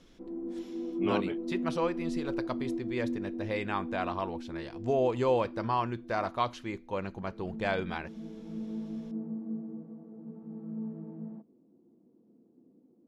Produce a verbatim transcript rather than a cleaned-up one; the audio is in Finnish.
No niin. Sitten mä soitin sillä, että pistin viestin, että hei, nää on täällä, haluaksena, ja voo, joo, että mä oon nyt täällä kaksi viikkoa ennen kuin mä tuun käymään.